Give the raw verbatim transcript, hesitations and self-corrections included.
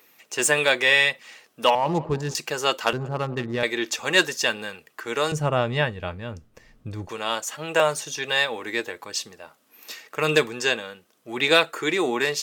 제 생각에 너무 고진식해서 다른 사람들 이야기를 전혀 듣지 않는 그런 사람이 아니라면 누구나 상당한 수준에 오르게 될 것입니다. 그런데 문제는 우리가 그리 오랜